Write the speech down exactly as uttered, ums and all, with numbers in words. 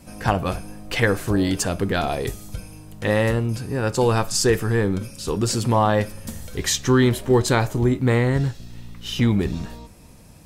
kind of a carefree type of guy. And yeah, that's all I have to say for him. So this is my extreme sports athlete man, Human.